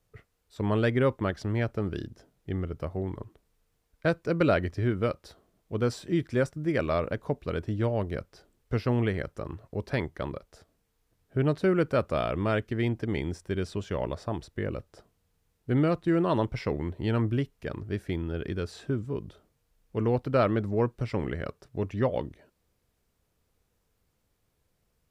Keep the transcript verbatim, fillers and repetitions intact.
som man lägger uppmärksamheten vid i meditationen. Ett är beläget i huvudet och dess ytligaste delar är kopplade till jaget, personligheten och tänkandet. Hur naturligt detta är märker vi inte minst i det sociala samspelet. Vi möter ju en annan person genom blicken vi finner i dess huvud och låter därmed vår personlighet, vårt jag,